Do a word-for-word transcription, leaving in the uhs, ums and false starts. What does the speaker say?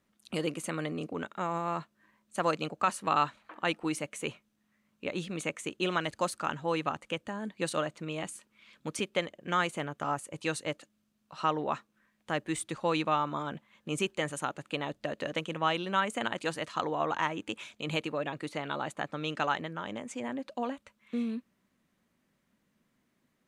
jotenkin semmoinen, niin kuin, uh, sä voit niin kuin kasvaa aikuiseksi ja ihmiseksi ilman, että koskaan hoivaat ketään, jos olet mies. Mutta sitten naisena taas, että jos et halua tai pysty hoivaamaan, niin sitten sä saatatkin näyttäytyä jotenkin vaillinaisena, että jos et halua olla äiti, niin heti voidaan kyseenalaistaa, että no minkälainen nainen sinä nyt olet. Mm-hmm.